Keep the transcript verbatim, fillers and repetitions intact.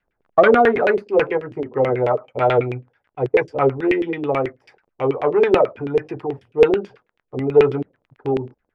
I mean, I, I used to like everything growing up. Um, I guess I really liked, I, I really liked political thrillers. I mean, there was a movie called